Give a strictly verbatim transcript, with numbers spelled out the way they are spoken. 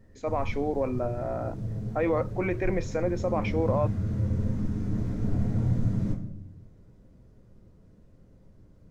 سبع شهور ولا؟ ايوه كل ترم السنه دي سبع شهور اه.